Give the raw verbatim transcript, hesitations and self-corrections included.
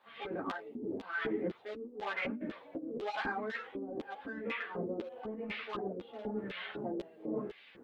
for the army. Um, it's been morning, a lot of hours, a lot of effort, a lot of planning, coordination, and then